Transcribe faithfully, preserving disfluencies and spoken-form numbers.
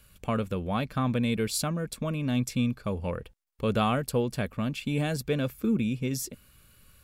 part of the Y Combinator Summer twenty nineteen cohort. Poddar told TechCrunch he has been a foodie his